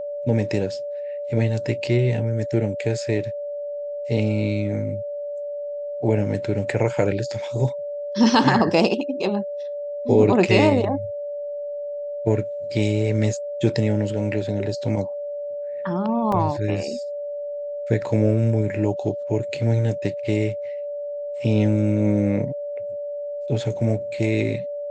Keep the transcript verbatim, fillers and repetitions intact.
No mentiras. Imagínate que a mí me tuvieron que hacer, em, bueno, me tuvieron que rajar el estómago Ok, ¿qué más? ¿Por qué, porque, Dios? porque me, yo tenía unos ganglios en el estómago. Ah, ok. Entonces fue como muy loco porque imagínate que, em, o sea, como que